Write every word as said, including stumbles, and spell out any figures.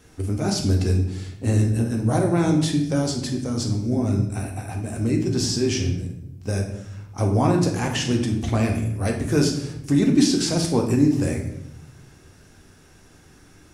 of investment. And, and, and right around two thousand, two thousand one, I, I made the decision that I wanted to actually do planning, right? Because for you to be successful at anything,